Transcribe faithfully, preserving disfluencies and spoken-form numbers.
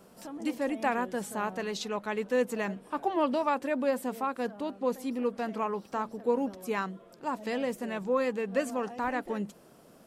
Diferit arată satele și localitățile. Acum Moldova trebuie să facă tot posibilul pentru a lupta cu corupția. La fel, este nevoie de dezvoltarea continuă